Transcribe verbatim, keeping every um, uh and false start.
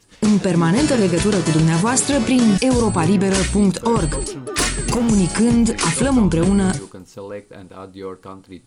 În permanentă legătură cu dumneavoastră prin europa liberă punct org. Comunicând, aflăm împreună